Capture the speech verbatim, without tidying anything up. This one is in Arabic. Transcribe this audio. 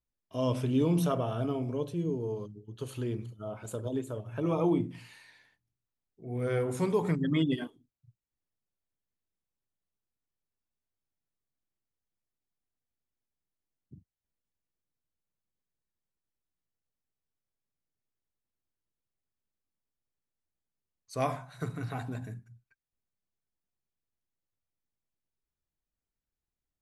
اه، في اليوم سبعة انا ومراتي و- وطفلين، فحسبها لي سبعة، حلوة قوي. و- وفندق كان جميل يعني. صح.